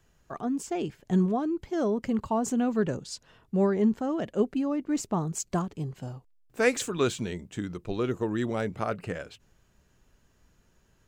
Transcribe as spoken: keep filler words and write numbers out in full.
are unsafe, and one pill can cause an overdose. More info at opioid response dot info. Thanks for listening to the Political Rewind podcast.